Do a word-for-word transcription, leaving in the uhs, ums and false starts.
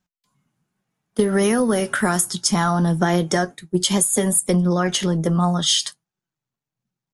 The railway crossed the town on a viaduct which has since been largely demolished.